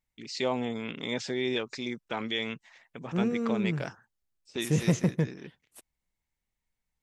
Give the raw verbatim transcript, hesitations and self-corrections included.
visión en, en ese videoclip también es bastante Mm, icónica. Sí, sí, sí, sí, sí. sí.